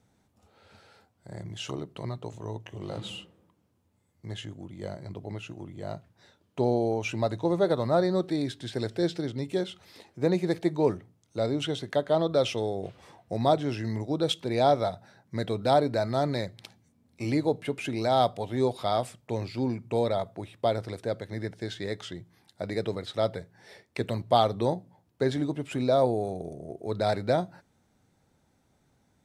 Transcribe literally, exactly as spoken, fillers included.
Ε, μισό λεπτό να το βρω κιόλας με σιγουριά, για να το πω με σιγουριά. Το σημαντικό βέβαια για τον Άρη είναι ότι στις τελευταίες τρεις νίκες δεν έχει δεχτεί γκολ. Δηλαδή ουσιαστικά κάνοντας ο, ο Μάτζιος, δημιουργώντας τριάδα με τον Ντάριντα να είναι λίγο πιο ψηλά από δύο χαφ, τον Ζουλ τώρα που έχει πάρει τα τελευταία παιχνίδια τη θέση έξι αντί για τον Βερστράτε και τον Πάρντο, παίζει λίγο πιο ψηλά ο, ο Ντάριντα.